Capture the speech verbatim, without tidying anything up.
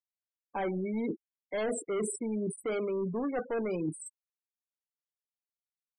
Aí esse sêmen do japonês